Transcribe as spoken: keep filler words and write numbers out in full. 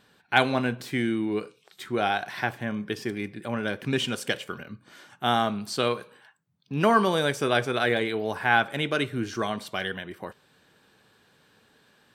I wanted to to uh, have him basically. I wanted to commission a sketch from him. Um, so normally, like I said, like I said, I, I will have anybody who's drawn Spider-Man before.